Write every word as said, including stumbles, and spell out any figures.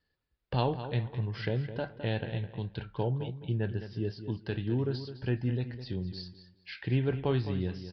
Pauc enconuschenta era encuntercomi ina da sias ulteriuras predilecziuns: scriver poesias.